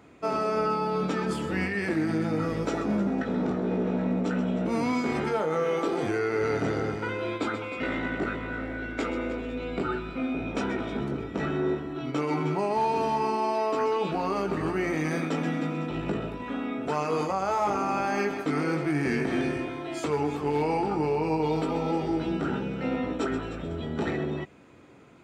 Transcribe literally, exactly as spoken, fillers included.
So cold.